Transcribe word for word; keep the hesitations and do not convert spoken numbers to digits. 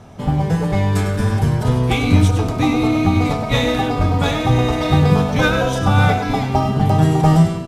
He used to be